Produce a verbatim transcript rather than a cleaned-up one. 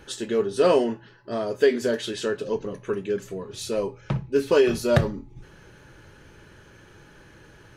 to go to zone, uh, things actually start to open up pretty good for us. So this play is um,